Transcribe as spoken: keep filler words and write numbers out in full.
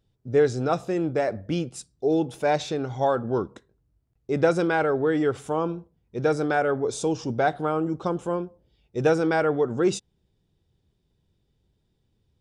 There's nothing that beats old-fashioned hard work. It doesn't matter where you're from. It doesn't matter what social background you come from. It doesn't matter what race